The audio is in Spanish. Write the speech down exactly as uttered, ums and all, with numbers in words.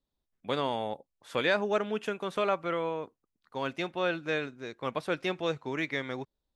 Bueno, solía jugar mucho en consola, pero con el tiempo del, del- de- con el paso del tiempo descubrí que me gusta.